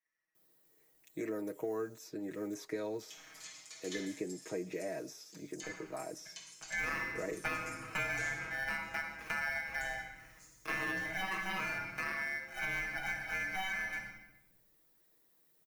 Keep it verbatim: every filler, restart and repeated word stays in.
You learn the chords and you learn the scales, and then you can play jazz. You can improvise, right?